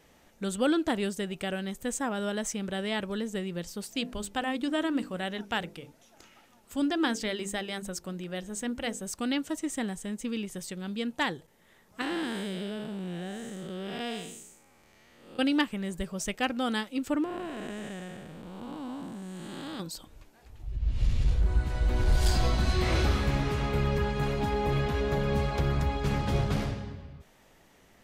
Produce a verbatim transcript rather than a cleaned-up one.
Los voluntarios dedicaron este sábado a la siembra de árboles de diversos tipos para ayudar a mejorar el parque. Fundemás realiza alianzas con diversas empresas con énfasis en la sensibilización ambiental. Con imágenes de José Cardona, informó Alonso.